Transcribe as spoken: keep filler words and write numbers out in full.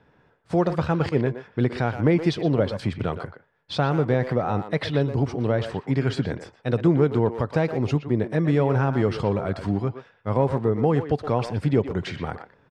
Voordat we gaan beginnen wil ik graag Metis Onderwijsadvies bedanken. Samen werken we aan excellent beroepsonderwijs voor iedere student. En dat doen we door praktijkonderzoek binnen M B O en H B O-scholen uit te voeren, waarover we mooie podcast- en videoproducties maken.